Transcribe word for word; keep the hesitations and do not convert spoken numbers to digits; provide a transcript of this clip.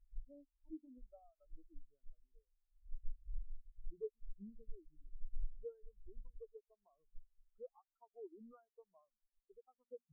살이 돋는다라는 것을 의미한다는 거예요. 이것이 진정의 의미입니다. 이스라엘은 돌동덕이었던 마음, 그 악하고 음란했던 마음, 그때 딱 그